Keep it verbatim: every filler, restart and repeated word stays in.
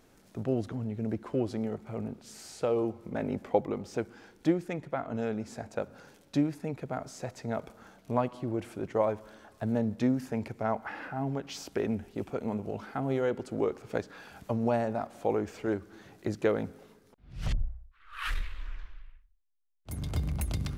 the ball's gone, you're going to be causing your opponent so many problems. So do think about an early setup. Do think about setting up like you would for the drive, and then do think about how much spin you're putting on the ball, how you're able to work the face, and where that follow through is going.